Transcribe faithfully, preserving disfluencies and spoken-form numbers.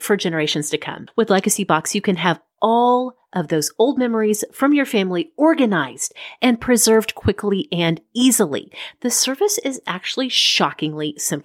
for generations to come. With Legacy Box, you can have all of those old memories from your family organized and preserved quickly and easily. The service is actually shockingly simple.